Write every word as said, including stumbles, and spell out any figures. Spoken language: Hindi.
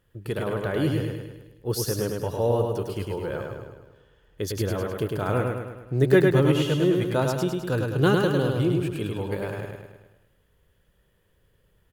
गिरावट आई है उससे मैं बहुत दुखी हो गया हूँ। इस गिरावट के कारण निकट भविष्य में विकास की कल्पना करना भी मुश्किल हो गया है।